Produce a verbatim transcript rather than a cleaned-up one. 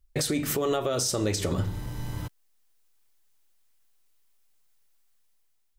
next week for another Sunday Strummer.